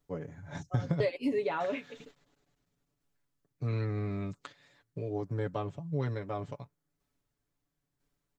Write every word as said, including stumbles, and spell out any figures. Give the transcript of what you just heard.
会。哦，对，是鸭尾。嗯，我没办法，我也没办法。